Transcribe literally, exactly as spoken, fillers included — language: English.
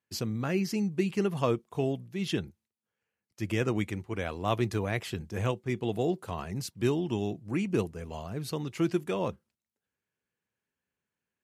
this amazing beacon of hope called Vision. Together we can put our love into action to help people of all kinds build or rebuild their lives on the truth of God.